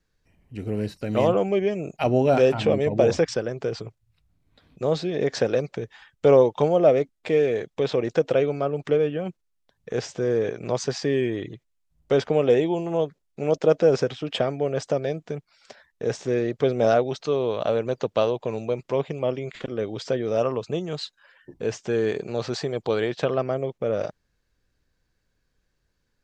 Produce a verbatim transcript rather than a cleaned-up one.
Yo creo que eso No, también no, muy bien. aboga De a hecho, a mi mí me favor. parece excelente eso. No, sí, excelente. Pero ¿cómo la ve que pues ahorita traigo mal un plebe yo? Este, no sé si, pues como le digo, uno, uno trata de hacer su chambo honestamente. Este, y pues me da gusto haberme topado con un buen prójimo, alguien que le gusta ayudar a los niños. Este, no sé si me podría echar la mano para